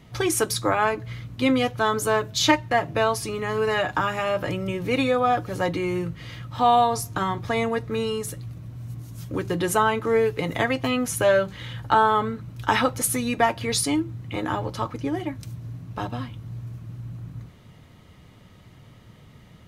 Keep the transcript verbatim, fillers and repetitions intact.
Please subscribe, give me a thumbs up, check that bell so you know that I have a new video up, because I do hauls, um, Plan With Me's with the design group and everything. So um, I hope to see you back here soon, and I will talk with you later. Bye bye.